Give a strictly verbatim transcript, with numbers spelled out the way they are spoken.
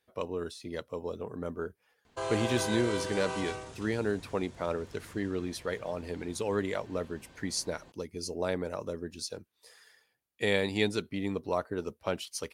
Bubba or C Got Bubba, I don't remember. But he just knew it was going to be a three hundred twenty pounder with the free release right on him. And he's already out leveraged pre-snap. Like his alignment out leverages him. And he ends up beating the blocker to the punch. It's like